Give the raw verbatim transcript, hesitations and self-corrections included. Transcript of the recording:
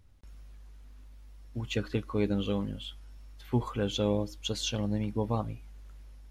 "Uciekł tylko jeden żołnierz, dwóch leżało z przestrzelonymi głowami."